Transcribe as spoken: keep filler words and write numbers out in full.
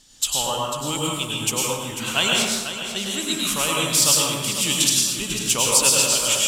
time to work in a job that you hate? Are you really craving something that gives you just a bit of job satisfaction?